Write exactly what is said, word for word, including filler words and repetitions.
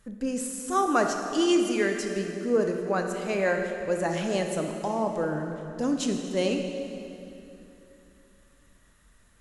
It'd be so much easier to be good if one's hair was a handsome auburn, don't you think?